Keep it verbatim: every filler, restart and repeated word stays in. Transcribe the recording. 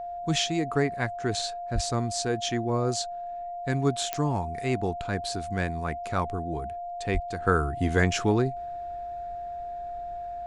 Was she a great actress, as some said she was? And would strong, able types of men like Cowperwood take to her eventually?